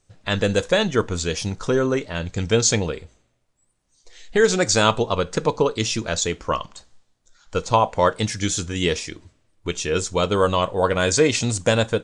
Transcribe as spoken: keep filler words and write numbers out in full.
and then defend your position clearly and convincingly. Here's an example of a typical issue essay prompt. The top part introduces the issue, which is whether or not organizations benefit